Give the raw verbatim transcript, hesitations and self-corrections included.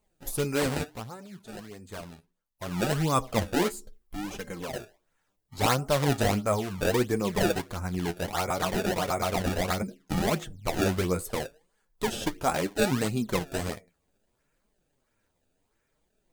सुन रहे हैं कहानी जानी अनजानी और मैं हूं आपका होस्ट पीयूष अग्रवाल। जानता हूं जानता हूं बड़े दिनों बाद एक कहानी लेकर आ रहा हूं। मौज बहुत व्यवस्था है तो शिकायतें नहीं करते हैं।